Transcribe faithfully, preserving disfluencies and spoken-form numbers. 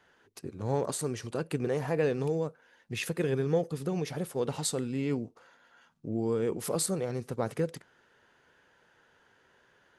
ان هو اصلا مش متاكد من اي حاجه، لان هو مش فاكر غير الموقف ده، ومش عارف هو ده حصل ليه و... و... وفي اصلا يعني انت بعد كده